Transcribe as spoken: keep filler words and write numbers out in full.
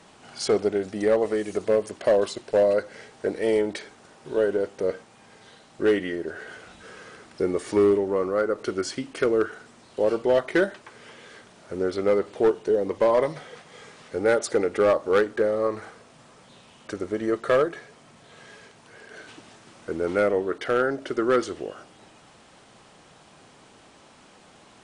so that it would be elevated above the power supply and aimed right at the radiator. Then the fluid will run right up to this heat killer water block here, and there's another port there on the bottom, and that's going to drop right down to the video card, and then that'll return to the reservoir.